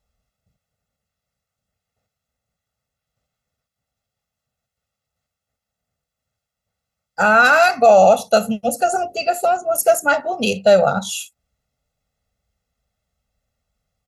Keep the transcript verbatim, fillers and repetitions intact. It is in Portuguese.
Ah, gosto. As músicas antigas são as músicas mais bonitas, eu acho.